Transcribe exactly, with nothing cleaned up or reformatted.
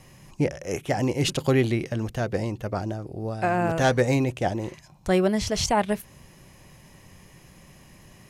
يعني إيش تقولي لي المتابعين تبعنا ومتابعينك يعني؟ طيب أنا إيش تعرف